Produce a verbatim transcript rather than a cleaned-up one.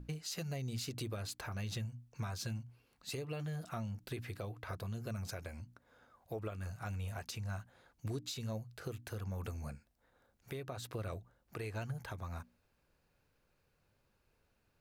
बे चेन्नाइनि city bus थानायजों माजों जेब्लानो आं ट्रेफिकआव थाद'नो गोनां जादों अब्लानो आंनि आथिङा बुट सिङाव थोर थोर मावदोंमोन। बे बासफोराव ब्रेकआनो थाबाङा।